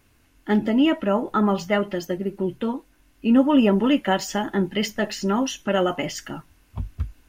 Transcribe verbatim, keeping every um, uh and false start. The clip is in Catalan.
En tenia prou amb els deutes d'agricultor i no volia embolicar-se en préstecs nous per a la pesca.